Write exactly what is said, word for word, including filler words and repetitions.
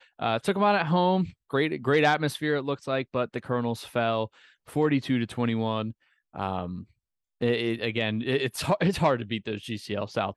Uh, took them on at home. Great, great atmosphere, it looks like, but the Colonels fell forty-two to twenty-one. Um, it, it, again, it, it's, it's hard to beat those G C L South